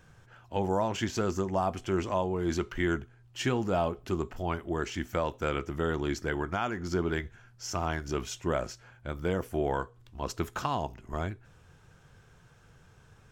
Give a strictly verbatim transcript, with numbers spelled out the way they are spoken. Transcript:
Overall, she says that lobsters always appeared chilled out to the point where she felt that at the very least they were not exhibiting signs of stress and therefore must have calmed, right?